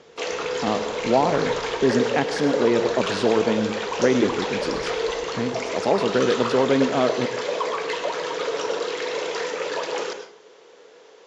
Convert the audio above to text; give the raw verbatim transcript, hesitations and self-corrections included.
Uh, water is an excellent way of absorbing radio frequencies. Okay? It's also great at absorbing uh,